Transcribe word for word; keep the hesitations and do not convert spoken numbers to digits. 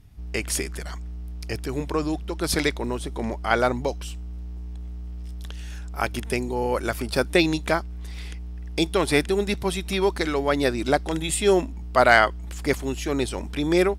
etcétera. Este es un producto que se le conoce como Alarmbox. Aquí tengo la ficha técnica. Entonces este es un dispositivo que lo va a añadir. La condición para que funcione son: primero,